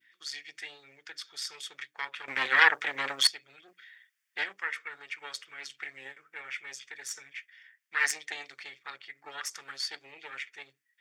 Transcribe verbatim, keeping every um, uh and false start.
Inclusive tem muita discussão sobre qual que é o melhor, o primeiro ou o segundo. Eu particularmente gosto mais do primeiro, eu acho mais interessante, mas entendo quem fala que gosta mais do segundo, eu acho que tem